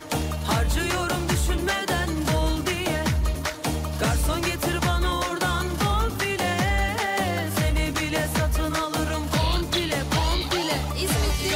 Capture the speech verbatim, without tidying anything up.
Harcıyorum düşünmeden bol diye. Garson getir bana oradan bonfile. Seni bile satın alırım komple komple. İzmitli